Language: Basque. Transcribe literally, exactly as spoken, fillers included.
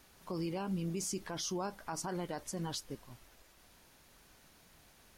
dira minbizi kasuak azaleratzen hasteko.